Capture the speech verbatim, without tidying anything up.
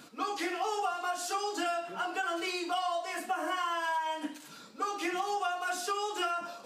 Looking over my shoulder, I'm gonna leave all this behind. Looking over my shoulder.